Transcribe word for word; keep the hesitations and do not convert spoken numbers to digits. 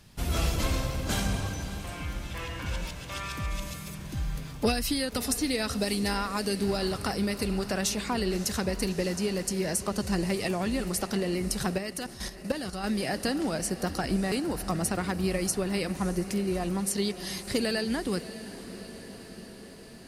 وفي تفاصيل أخبارنا، عدد القائمات المترشحة للانتخابات البلدية التي أسقطتها الهيئة العليا المستقلة للانتخابات بلغ مئة وستة قائمات وفق ما صرح به رئيس الهيئة محمد التليلي المنصري خلال الندوة